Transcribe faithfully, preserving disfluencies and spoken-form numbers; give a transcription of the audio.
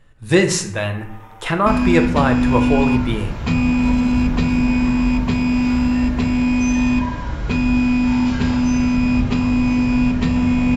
This, then, cannot be applied to a holy being.